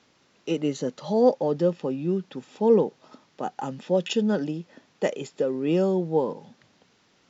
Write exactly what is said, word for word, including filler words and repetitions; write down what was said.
it is a tall order for you to follow but unfortunately that is the real world